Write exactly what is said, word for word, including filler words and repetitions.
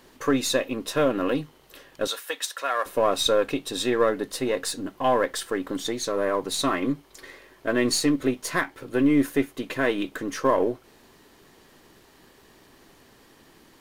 preset internally as a fixed clarifier circuit to zero the T X and R X frequency, so they are the same, and then simply tap the new fifty K control